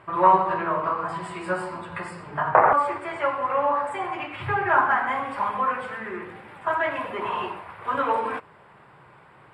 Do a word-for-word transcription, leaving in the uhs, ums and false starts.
물건들을 얻어가실 수 있었으면 좋겠습니다. 실제적으로 학생들이 필요로 하는 정보를 줄 선배님들이 오늘 오후